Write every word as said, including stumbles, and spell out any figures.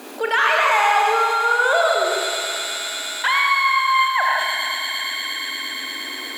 กูได้แล้ว